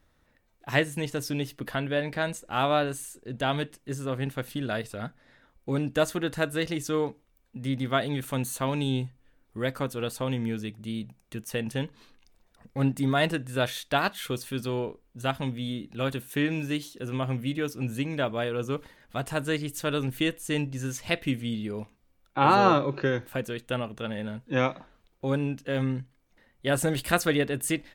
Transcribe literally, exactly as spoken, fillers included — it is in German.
heißt es nicht, dass du nicht bekannt werden kannst, aber das, damit ist es auf jeden Fall viel leichter. Und das wurde tatsächlich so, die, die war irgendwie von Sony Records oder Sony Music, die Dozentin. Und die meinte, dieser Startschuss für so Sachen wie Leute filmen sich, also machen Videos und singen dabei oder so, war tatsächlich zwanzig vierzehn dieses Happy-Video. Ah, also, okay. Falls ihr euch da noch dran erinnert. Ja. Und, ähm, ja, ist nämlich krass, weil die hat erzählt,